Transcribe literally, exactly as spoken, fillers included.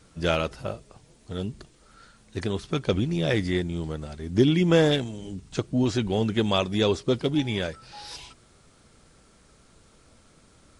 जा रहा था अनंत, लेकिन उस पर कभी नहीं आए जे एन यू में नारे। दिल्ली में चक्कुओं से गोंद के मार दिया, उस पर कभी नहीं आए।